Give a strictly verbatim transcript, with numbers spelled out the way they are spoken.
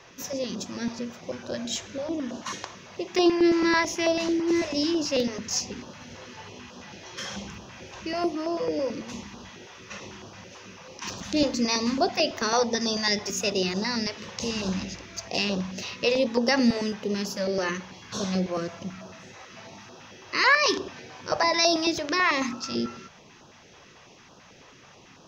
Nossa, gente, o Martim ficou todo explorado. E tem uma sereinha ali, gente. Que horror. Gente, né, eu não botei cauda nem nada de sereia não, né, porque, né, gente, é, ele buga muito meu celular quando eu boto. Ai, ô baleinha de Bart.